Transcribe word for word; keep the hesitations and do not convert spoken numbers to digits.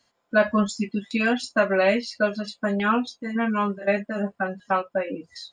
La Constitució estableix que els espanyols tenen el dret de defensar el país.